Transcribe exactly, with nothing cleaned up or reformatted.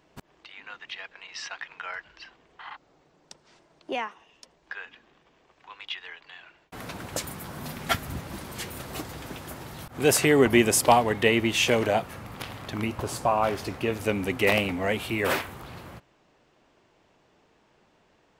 Do you know the Japanese Sunken Gardens? Yeah. Good. We'll meet you there at noon. This here would be the spot where Davy showed up to meet the spies to give them the game, right here.